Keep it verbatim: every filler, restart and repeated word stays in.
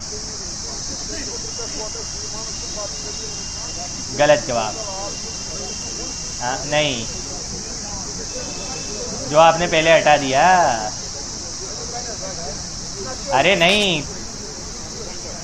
गलत जवाब। हाँ नहीं, जो आपने पहले हटा दिया। अरे नहीं,